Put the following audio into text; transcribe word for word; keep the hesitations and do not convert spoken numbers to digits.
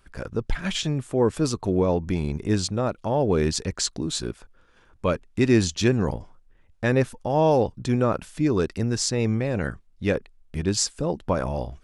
The passion for physical well-being is not always exclusive, but it is general, and if all do not feel it in the same manner, yet it is felt by all.